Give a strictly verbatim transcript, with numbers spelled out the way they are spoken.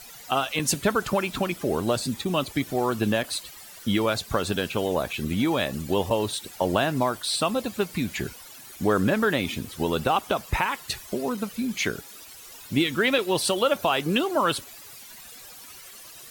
Uh, in September twenty twenty-four, less than two months before the next U S presidential election, the U N will host a landmark Summit of the Future, where member nations will adopt a pact for the future. The agreement will solidify numerous